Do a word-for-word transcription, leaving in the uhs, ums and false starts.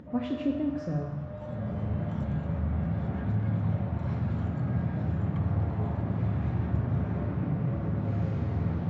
Why should she think so?